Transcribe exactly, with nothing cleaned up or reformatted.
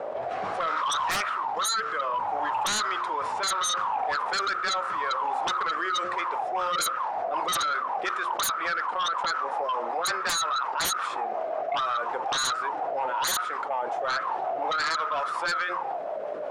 from an actual bird dog who referred me to a seller in Philadelphia who's looking to relocate to Florida. I'm going to get this property under contract with a one dollar option uh, deposit on an option contract. I'm going to have about seven